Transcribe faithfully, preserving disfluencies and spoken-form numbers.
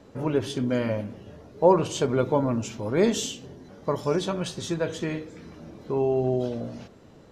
Βούλευση με όλους τους εμπλεκόμενους φορείς, προχωρήσαμε στη σύνταξη του